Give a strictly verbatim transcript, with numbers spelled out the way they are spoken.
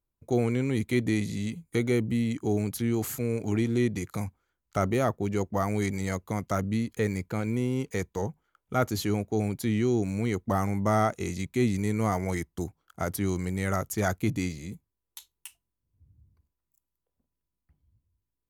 ohunkóhun nínú ìkéde yìí gẹ́gẹ́ bí ohun tí ó fún orílẹ̀-èdè kan tàbí àkójọpọ̀ àwọn ènìyàn kan tàbí ẹnìkan ní ẹ̀tọ́ láti ṣe ohunkóhun tí yóò mú ìparun bá èyíkéyìí nínú àwọn ètò àti òmìnira tí a kéde yìí.